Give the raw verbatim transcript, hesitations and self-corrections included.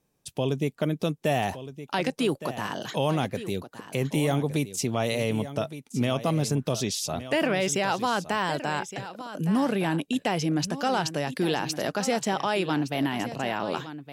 Politiikka nyt on tää. Aika tiukka täällä. On aika tiukka. En tiedä, onko vitsi vai ei, mutta me otamme sen tosissaan. Terveisiä vaan täältä Norjan itäisimmästä kalastajakylästä, joka sijaitsee aivan Venäjän rajalla.